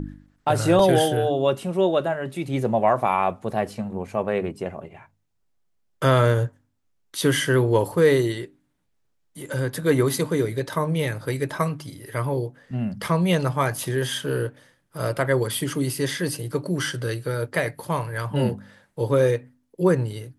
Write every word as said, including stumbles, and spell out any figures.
啊，行，呃，就我我是我听说过，但是具体怎么玩法不太清楚，稍微给介绍一下。呃，就是我会，呃，这个游戏会有一个汤面和一个汤底，然后嗯汤面的话其实是，呃，大概我叙述一些事情，一个故事的一个概况，然后嗯我会问你，